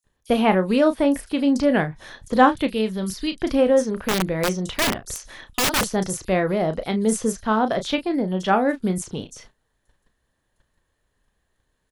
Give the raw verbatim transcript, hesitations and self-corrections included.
They had a real Thanksgiving dinner. The doctor gave them sweet potatoes and cranberries and turnips. Father sent a spare rib, and Missus Cobb a chicken and a jar of mincemeat.